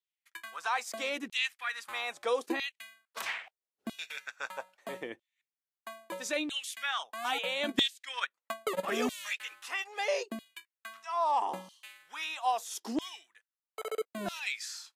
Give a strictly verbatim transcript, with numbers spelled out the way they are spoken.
Was I scared to death by this man's ghost head? This ain't no spell. I am this good. Are you freaking kidding me? Oh, we are screwed. Nice.